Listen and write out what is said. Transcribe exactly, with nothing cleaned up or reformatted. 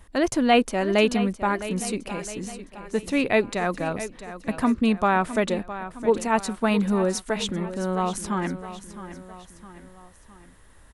A little later, laden with bags and suitcases, the three Oakdale girls, accompanied by Elfreda, walked out of Wayne Hall as freshmen for the last time.